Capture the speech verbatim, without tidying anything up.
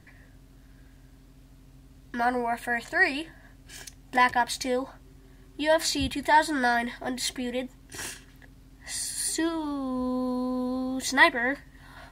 Modern Warfare three, Black Ops two, U F C two thousand nine Undisputed, Su Sniper,